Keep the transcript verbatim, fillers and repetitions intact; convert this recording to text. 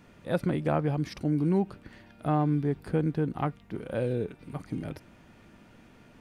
erstmal egal, wir haben Strom genug. Ähm, wir könnten aktuell noch mehr als